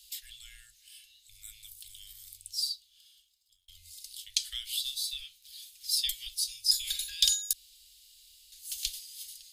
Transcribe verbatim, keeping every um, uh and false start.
tree layer, and then the bonds. Um, you can crush this up, see what's inside it.